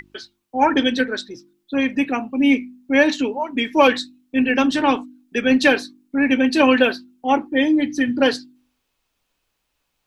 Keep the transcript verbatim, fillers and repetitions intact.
or debenture trustees. So if the company fails to or defaults in redemption of debentures to the debenture holders or paying its interest